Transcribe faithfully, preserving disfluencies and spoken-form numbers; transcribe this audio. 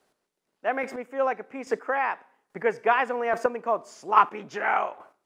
That makes me feel like a piece of crap because guys only have something called Sloppy Joe.